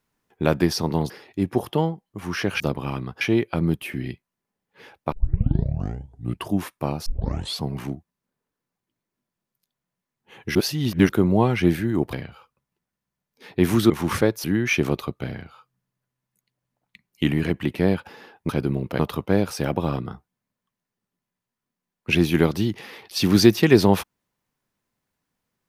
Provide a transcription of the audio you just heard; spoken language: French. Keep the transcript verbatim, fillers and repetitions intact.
la descendance. Et pourtant, vous cherchez d'Abraham, cherchez à me tuer. Parce que ne trouve pas sans vous. Je suis Dieu que moi j'ai vu au Père. Et vous vous faites vu chez votre Père. Ils lui répliquèrent, près de mon Père, notre Père c'est Abraham. Jésus leur dit, si vous étiez les enfants